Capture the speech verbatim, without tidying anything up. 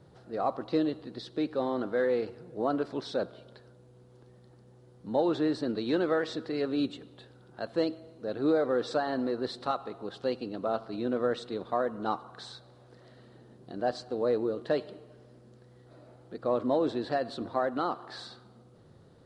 the opportunity to speak on a very wonderful subject. Moses in the University of Egypt. I think that whoever assigned me this topic was thinking about the University of Hard Knocks. And that's the way we'll take it. Because Moses had some hard knocks.